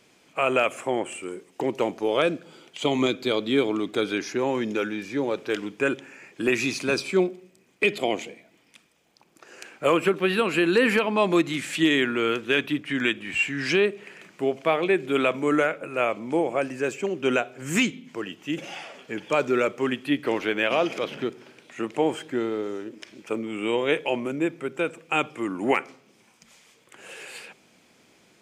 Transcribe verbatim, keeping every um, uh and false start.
à la France contemporaine, sans m'interdire, le cas échéant, une allusion à telle ou telle législation étrangère. Alors, Monsieur le Président, j'ai légèrement modifié l'intitulé du sujet pour parler de la, la moralisation de la vie politique et pas de la politique en général, parce que je pense que ça nous aurait emmené peut-être un peu loin.